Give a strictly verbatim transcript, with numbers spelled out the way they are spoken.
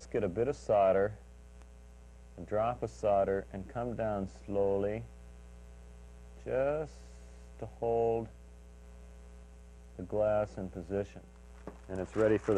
Let's get a bit of solder, a drop of solder, and come down slowly just to hold the glass in position. And it's ready for the